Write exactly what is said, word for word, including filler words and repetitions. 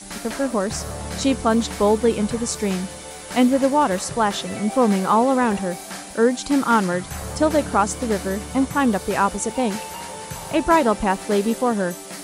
of her horse, she plunged boldly into the stream, and with the water splashing and foaming all around her, urged him onward, till they crossed the river and climbed up the opposite bank. A bridle path lay before her,